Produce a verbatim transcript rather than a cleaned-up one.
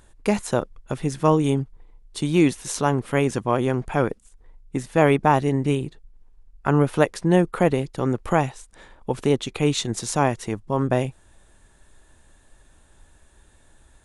get-up of his volume, to use the slang phrase of our young poets, is very bad indeed, and reflects no credit on the press of the Education Society of Bombay.